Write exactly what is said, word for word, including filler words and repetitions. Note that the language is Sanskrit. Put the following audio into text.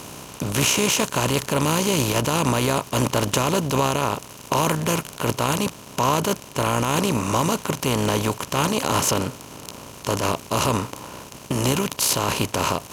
विशेषकार्यक्रमाय यदा मया अन्तर्जालद्वारा आर्डर् कृतानि पादत्राणानि मम कृते न युक्तानि आसन् तदा अहं निरुत्साहितः